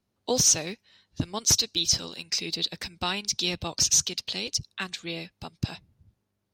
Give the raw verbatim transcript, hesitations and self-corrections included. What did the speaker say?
Also, the Monster Beetle included a combined gearbox skid plate and rear bumper.